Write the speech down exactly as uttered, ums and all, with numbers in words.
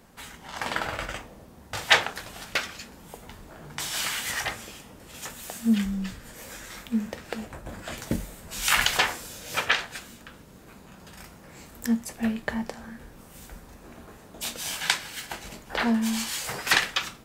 Hmm. That's very Catalan. Taros.